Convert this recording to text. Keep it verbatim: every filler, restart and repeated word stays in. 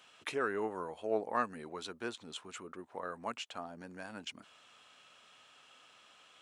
To carry over a whole army was a business which would require much time and management.